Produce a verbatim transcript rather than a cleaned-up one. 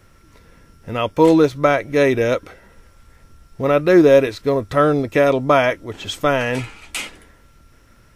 And I'll pull this back gate up. When I do that, it's going to turn the cattle back, which is fine.